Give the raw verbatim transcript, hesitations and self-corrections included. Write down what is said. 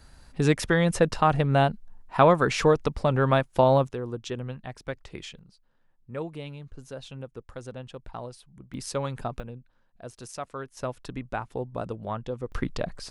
His experience had taught him that, however short the plunder might fall of their legitimate expectations, no gang in possession of the presidential palace would be so incompetent as to suffer itself to be baffled by the want of a pretext.